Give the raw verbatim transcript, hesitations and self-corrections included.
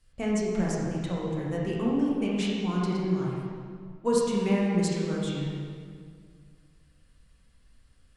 Pansy presently told her that the only thing she wanted in life was to marry Mister Rozier.